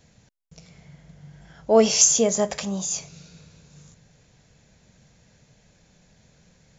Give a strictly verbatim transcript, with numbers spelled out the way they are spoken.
ой все заткнись